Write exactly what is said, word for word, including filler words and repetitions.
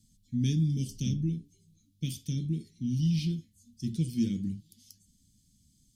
mène mortable, partable, lige et corvéable.